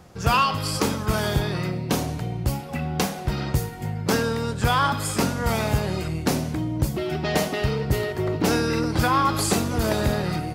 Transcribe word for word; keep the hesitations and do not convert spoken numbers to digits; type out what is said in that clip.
Drops of rain, little drops of rain, little drops of rain.